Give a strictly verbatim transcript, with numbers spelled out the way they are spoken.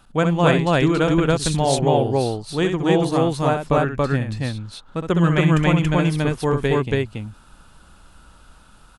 When light, light do it up, do it up into small, small rolls. Lay the Lay rolls, rolls on, on flat buttered tins. tins. Let them, Let them remain twenty, twenty minutes before, before baking. baking.